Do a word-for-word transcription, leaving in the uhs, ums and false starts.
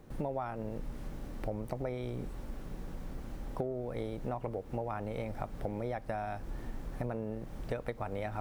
เมื่อวานผมต้องไปกู้ไอ้นอกระบบเมื่อวานนี้เองครับผมไม่อยากจะให้มันเยอะไปกว่านี้ครับ